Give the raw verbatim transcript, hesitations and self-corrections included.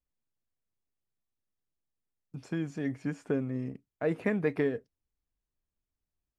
Sí, sí existen y hay gente que